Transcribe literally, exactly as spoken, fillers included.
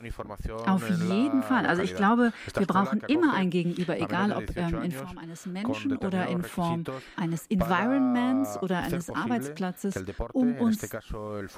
Auf jeden Fall. Also ich glaube, wir brauchen immer ein Gegenüber, egal ob ähm, in Form eines Menschen oder in Form eines Environments oder eines Arbeitsplatzes, um uns